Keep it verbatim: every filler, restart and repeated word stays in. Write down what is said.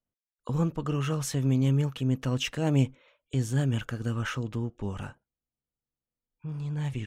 Он погружался в меня мелкими толчками и замер, когда вошел до упора. Ненавижу